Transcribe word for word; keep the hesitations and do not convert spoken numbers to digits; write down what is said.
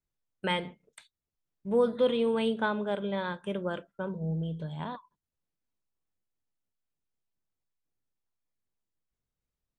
मैं बोल तो रही हूँ वही काम कर लेना, आखिर वर्क फ्रॉम होम ही तो है।